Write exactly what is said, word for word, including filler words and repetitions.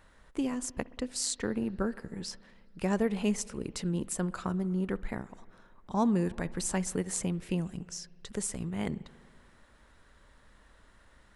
The aspect of sturdy burghers, gathered hastily to meet some common need or peril, all moved by precisely the same feelings, to the same end.